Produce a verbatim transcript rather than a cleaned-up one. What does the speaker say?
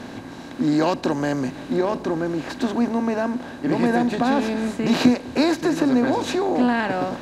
Y otro meme, y otro meme. Y estos güeyes no me dan, no me dan paz. Sí. Dije, este es el negocio. Claro.